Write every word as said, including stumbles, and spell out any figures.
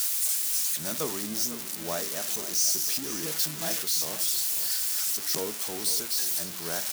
Another reason why Apple is superior to Microsoft, the troll posted and grabbed